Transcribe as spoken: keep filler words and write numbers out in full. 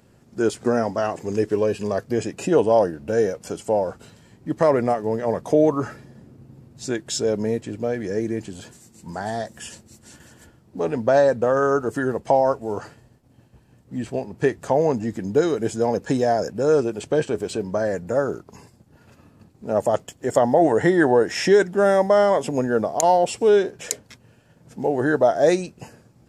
this ground bounce manipulation like this, it kills all your depth as far. You're probably not going on a quarter, six, seven inches, maybe eight inches max. But in bad dirt, or if you're in a part where you just want to pick coins, you can do it. This is the only P I that does it, especially if it's in bad dirt. Now, if, I, if I'm over here where it should ground balance, and when you're in the all switch, if I'm over here by eight,